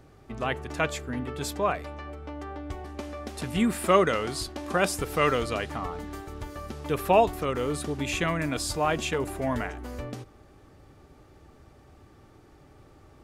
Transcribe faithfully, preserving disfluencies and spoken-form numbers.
you'd like the touchscreen to display. To view photos, press the Photos icon. Default photos will be shown in a slideshow format.